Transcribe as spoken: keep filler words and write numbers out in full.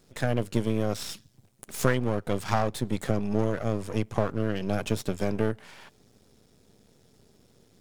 kind of giving us framework of how to become more of a partner and not just a vendor.